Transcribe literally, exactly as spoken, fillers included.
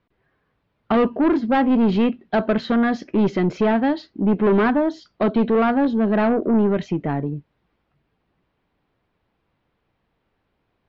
El curs va dirigit a persones llicenciades, diplomades o titulades de grau universitari.